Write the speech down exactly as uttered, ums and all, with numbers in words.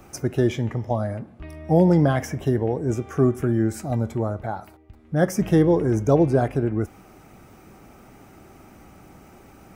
specification compliant. Only MaxiCable is approved for use on the two-wire path. MaxiCable is double jacketed with